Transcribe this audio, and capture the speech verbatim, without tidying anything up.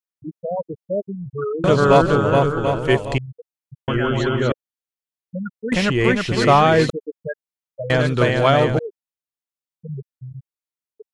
We saw the seven birds of Buffalo, Buffalo fifteen years ago, and appreciate the size and the wild